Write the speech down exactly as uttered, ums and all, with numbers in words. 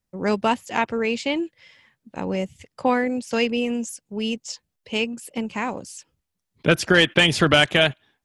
robust operation uh, with corn, soybeans, wheat, pigs, and cows. That's great. Thanks, Rebecca.